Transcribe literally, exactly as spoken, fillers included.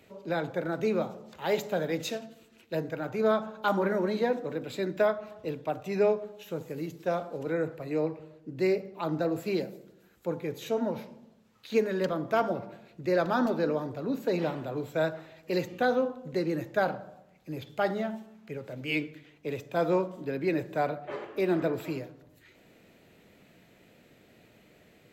La alternativa a esta derecha, la alternativa a Moreno Bonilla, lo representa el Partido Socialista Obrero Español de Andalucía, porque somos quienes levantamos de la mano de los andaluces y las andaluzas el estado de bienestar en España, pero también el estado del bienestar en Andalucía.